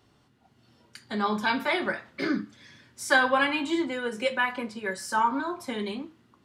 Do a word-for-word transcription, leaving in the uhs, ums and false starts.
an old-time favorite. So what I need you to do is get back into your sawmill tuning,